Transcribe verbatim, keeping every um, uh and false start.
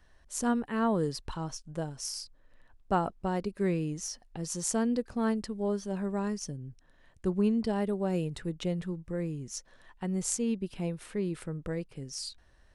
Some hours passed thus, but by degrees, as the sun declined towards the horizon, the wind died away into a gentle breeze, and the sea became free from breakers.